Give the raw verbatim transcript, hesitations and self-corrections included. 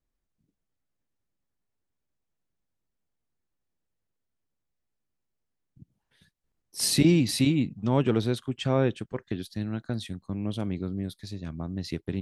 Sí, sí, no, yo los he escuchado de hecho porque ellos tienen una canción con unos amigos míos que se llama Messier